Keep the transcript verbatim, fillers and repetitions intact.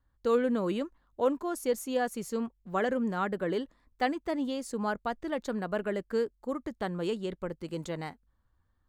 தொழுநோயும் ஒன்கோசெர்சியாசிஸும் வளரும் நாடுகளில் தனித்தனியே சுமார் பத்து லட்சம் நபர்களுக்கு குருட்டுத்தன்மையை ஏற்படுத்துகின்றன.